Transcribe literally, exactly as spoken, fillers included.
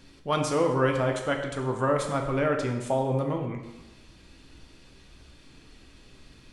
Once over it, I expected to reverse my polarity and fall on the moon.